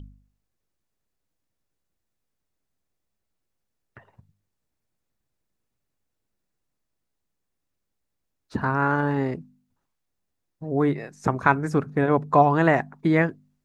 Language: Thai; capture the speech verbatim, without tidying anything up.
ใช่อุ้ยสำคัญที่สุดคือระบบกรองนี่แหละพี่เอ็ก